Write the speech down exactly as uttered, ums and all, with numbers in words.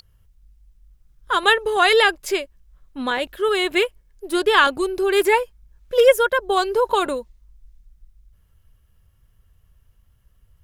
আমার ভয় লাগছে মাইক্রোওয়েভে যদি আগুন ধরে যায়। প্লিজ ওটা বন্ধ করো।